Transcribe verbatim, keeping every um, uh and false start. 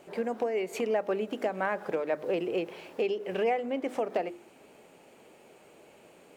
Que uno puede decir la política macro, la, el, el, el realmente fortalecer